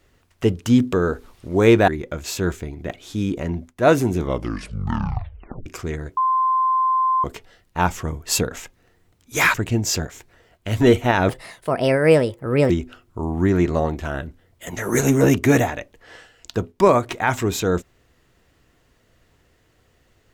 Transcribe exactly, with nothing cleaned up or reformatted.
the deeper way back of surfing that he and dozens of others made clear book Afro Surf. Yeah, African surf. And they have for a really, really, really long time. And they're really, really good at it. The book, Afro Surf,